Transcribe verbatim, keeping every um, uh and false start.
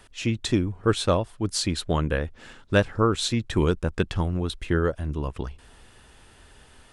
She, too, herself, would cease one day. Let her see to it that the tone was pure and lovely.